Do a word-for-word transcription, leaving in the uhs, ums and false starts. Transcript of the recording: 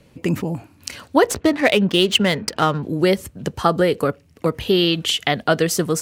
thankful. What's been her engagement um, with the public or or Paige and other civil